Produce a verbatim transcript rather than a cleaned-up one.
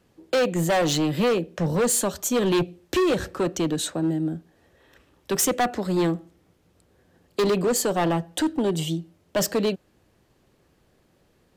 exagérer pour ressortir les pires côtés de soi-même. Donc c'est pas pour rien. Et l'ego sera là toute notre vie. Parce que l'ego